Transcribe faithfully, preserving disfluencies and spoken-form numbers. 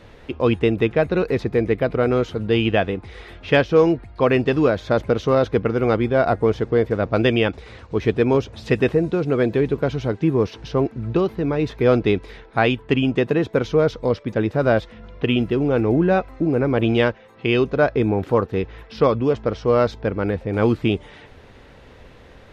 oitenta e catro e setenta e catro anos de idade. Xa son corenta e dúas as persoas que perderon a vida a consecuencia da pandemia. Hoxe temos setecentos noventa e oito casos activos, son doce máis que onte. Hai trinta e tres persoas hospitalizadas, trinta e unha no Ula, unha na Mariña e outra en Monforte. Só dúas persoas permanecen na U C I.